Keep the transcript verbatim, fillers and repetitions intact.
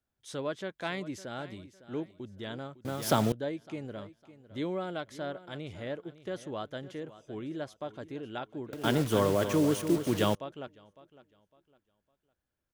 उत्सवाच्या कांय दिसांआदीं लोक उद्यानां, सामुदायिक केंद्रां, देवळां लागसार आनी हेर उक्त्या सुवातांचेर होळी लासपाखातीर लाकूड आनी जोळाव्याच्यो वस्तू पुंजावपाक लागतात.